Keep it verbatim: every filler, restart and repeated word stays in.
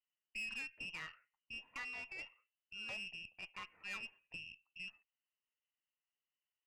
Irudia izan ere, mendi eta zehazti.